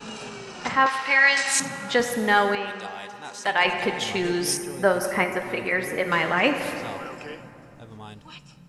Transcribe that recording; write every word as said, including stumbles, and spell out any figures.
have parents, just knowing that I could choose those kinds of figures in my life. Oh, okay. Never mind. What?